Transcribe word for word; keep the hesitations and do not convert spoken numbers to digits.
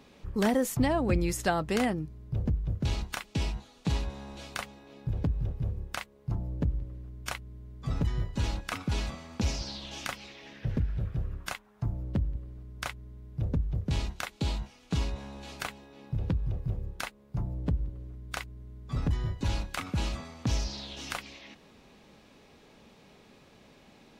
Let us know when you stop in.